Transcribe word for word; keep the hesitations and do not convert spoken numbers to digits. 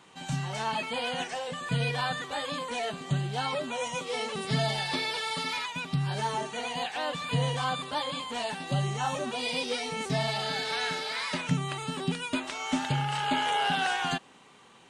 واليوم ينسى